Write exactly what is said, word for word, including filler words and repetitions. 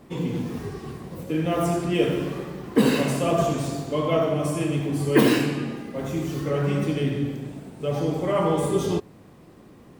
В тринадцать лет, оставшись богатым наследником своих почивших родителей, зашел в храм и услышал